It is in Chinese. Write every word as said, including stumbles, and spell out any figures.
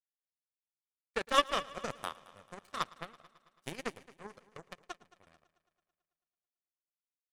这张鹤和的嗓子都差不多，急得眼珠子都快瞪出来了。